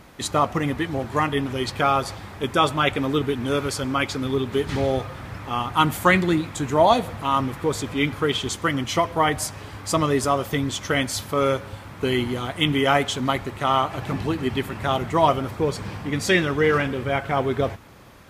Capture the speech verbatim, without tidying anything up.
You start putting a bit more grunt into these cars, it does make them a little bit nervous and makes them a little bit more uh, unfriendly to drive. Um, of course, if you increase your spring and shock rates, some of these other things transfer the uh, N V H and make the car a completely different car to drive. And of course, you can see in the rear end of our car we've got